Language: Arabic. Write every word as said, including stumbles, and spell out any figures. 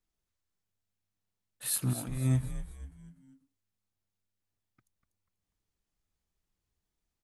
اسمه ايه؟